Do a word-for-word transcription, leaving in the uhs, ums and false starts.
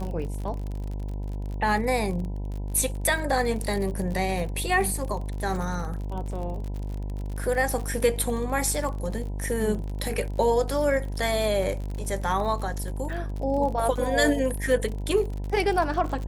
거 있어? 나는 직장 다닐 때는 근데 피할 응. 수가 없잖아. 맞아. 그래서 그게 정말 싫었거든? 그 응. 되게 어두울 때 이제 나와가지고 오, 뭐 맞아. 걷는 그 느낌? 퇴근하면 하루 다